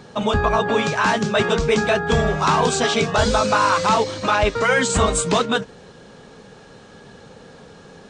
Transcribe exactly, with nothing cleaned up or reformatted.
Amon pakabuyan, may dolphin kaduaw sa shaban mamahaw, my persons, bod